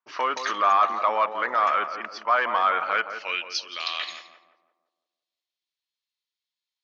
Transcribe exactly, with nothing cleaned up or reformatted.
Voll zu laden dauert länger als ihn zweimal halb voll zu laden.